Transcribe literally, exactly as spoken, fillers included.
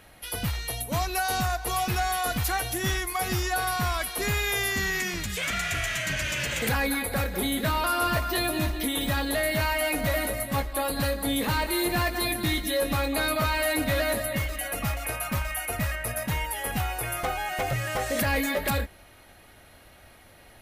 बोला बोला छठी मैया की। राइटर धीराज मुखिया ले आएंगे, अटल बिहारी राज डीजे मंगवाएंगे। राइटर